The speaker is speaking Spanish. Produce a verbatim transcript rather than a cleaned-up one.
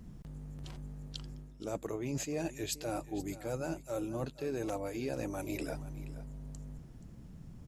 La provincia está ubicada al norte de la bahía de Manila.